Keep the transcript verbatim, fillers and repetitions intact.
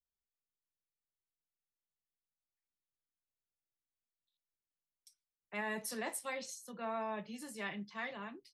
Äh, zuletzt war ich sogar dieses Jahr in Thailand.